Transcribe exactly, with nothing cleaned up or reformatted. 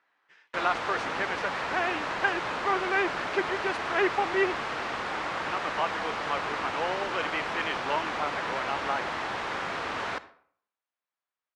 The last person came and said, hey, hey, Brother Lee, can you just pray for me? And I'm about to go to my room and all that had been finished long time ago, and I'm like,